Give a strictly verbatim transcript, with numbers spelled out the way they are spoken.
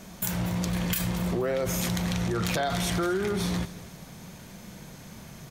with your cap screws.